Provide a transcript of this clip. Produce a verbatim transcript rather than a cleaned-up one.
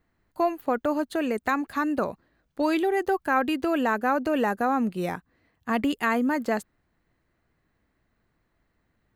ᱠᱚᱢ photo ᱦᱚᱪᱚ ᱞᱮᱛᱟᱢ ᱠᱷᱟᱱ ᱫᱚ ᱯᱳᱭᱞᱳ ᱨᱮᱫᱚ ᱠᱟᱣᱰᱤ ᱫᱚ ᱞᱟᱜᱟᱣ ᱫᱚ ᱞᱟᱜᱟᱣᱟᱢ ᱜᱮᱭᱟ, ᱟᱹᱰᱤ ᱟᱭᱢᱟ ᱡᱟᱹᱥᱛᱤ